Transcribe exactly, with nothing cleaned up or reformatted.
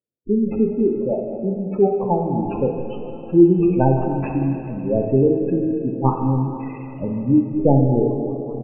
Institute the Infocom Research Fully Licensing and Regulatory Department and Youth Center.